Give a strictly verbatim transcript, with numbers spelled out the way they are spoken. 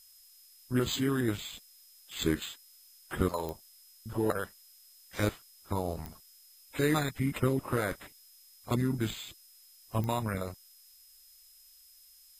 Real serious. six. Co. Gore. F. Home. K I P. Co. Crack. Anubis. Amon Ra.